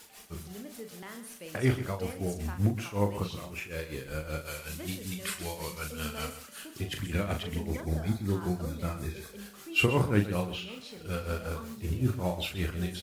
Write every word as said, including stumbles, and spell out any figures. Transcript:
Eigenlijk al voor moed zorgen als jij uh, uh, niet, niet voor een uh, inspiratie, maar ook voor niet wil komen. Zorg dat je als, uh, in ieder geval als veganist